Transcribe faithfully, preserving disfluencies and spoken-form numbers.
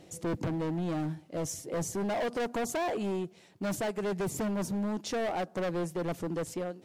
esta pandemia. Es, es una otra cosa y nos agradecemos mucho a través de la Fundación.